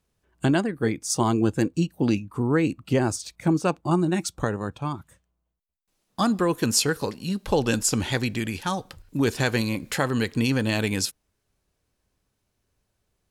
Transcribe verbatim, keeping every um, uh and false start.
Another great song with an equally great guest comes up on the next part of our talk. On Broken Circle, you pulled in some heavy-duty help with having Trevor McNeven adding his